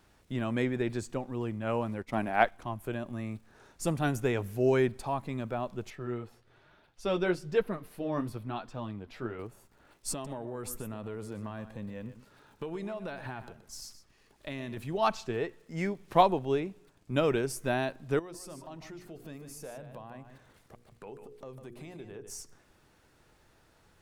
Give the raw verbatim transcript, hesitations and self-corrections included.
You know, maybe they just don't really know and they're trying to act confidently. Sometimes they avoid talking about the truth. So there's different forms of not telling the truth. Some are worse than others, in my opinion. But we know that happens. And if you watched it, you probably noticed that there was some untruthful things said by both of the candidates.